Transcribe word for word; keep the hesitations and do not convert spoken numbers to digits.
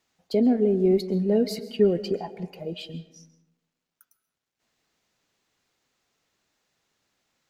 generally used in low security applications.